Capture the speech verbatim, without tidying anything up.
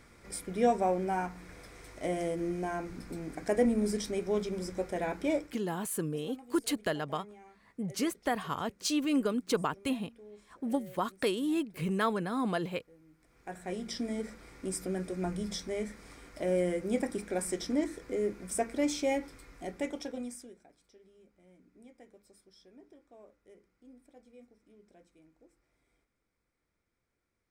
studiował na na Akademii Muzycznej w Łodzi muzykoterapię. Class में कुछ तलबा जिस तरह च्यूइंग गम चबाते हैं वो वाकई एक घिनौना अमल है. Archaicznych instrumentów magicznych, nie takich klasycznych, w zakresie tego, czego nie słychać, czyli nie tego, co słyszymy, tylko infradźwięków i ultradźwięków.